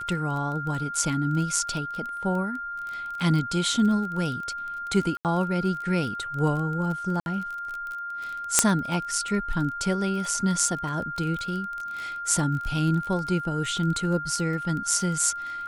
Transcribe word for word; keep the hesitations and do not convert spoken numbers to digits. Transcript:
after all what its enemies take it for? An additional weight to the already great woe of life? Some extra punctiliousness about duty? Some painful devotion to observances